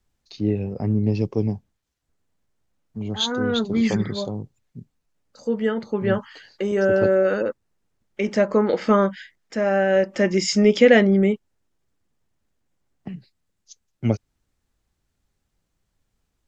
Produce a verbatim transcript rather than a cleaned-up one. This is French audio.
qui est euh, animé japonais. Genre, j'étais, Ah j'étais oui, je fan de ça. vois. Trop bien, trop Mm. bien. Et C'est très. euh, et t'as comme, enfin, t'as t'as dessiné quel animé? Moi,